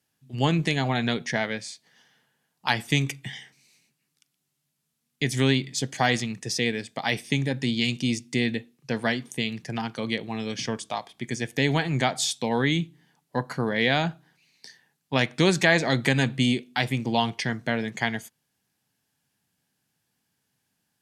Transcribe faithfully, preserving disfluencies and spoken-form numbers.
one thing I want to note, Travis, I think it's really surprising to say this, but I think that the Yankees did the right thing to not go get one of those shortstops, because if they went and got Story or Correa, like those guys are going to be, I think, long-term better than Kiner.